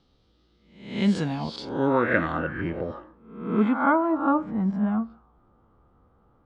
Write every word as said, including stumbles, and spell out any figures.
Ins and outs. We're working on it, people. Would you parlay both ins and outs?